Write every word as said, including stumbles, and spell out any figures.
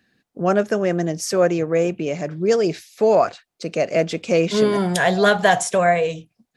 one of the women in Saudi Arabia had really fought to get education. Mm, I love that story.